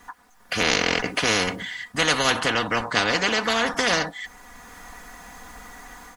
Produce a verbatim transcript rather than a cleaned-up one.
che, che delle volte lo bloccava e delle volte